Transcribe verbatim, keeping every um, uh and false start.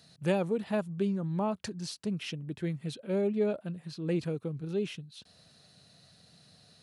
There would have been a marked distinction between his earlier and his later compositions.